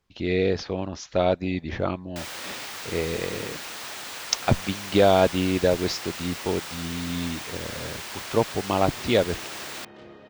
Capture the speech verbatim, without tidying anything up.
che sono stati, diciamo, eh, avvinghiati da questo tipo di eh, purtroppo malattia, perché